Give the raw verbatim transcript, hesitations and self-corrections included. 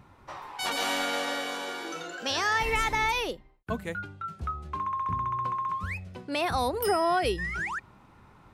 Mẹ ơi, ra đây. Ok. Mẹ ổn rồi.